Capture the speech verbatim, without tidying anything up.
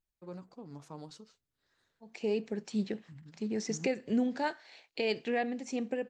Lo conozco, más famosos. Ok, Portillo. Ujú, Portillo. Si es ujú. que nunca, eh, realmente siempre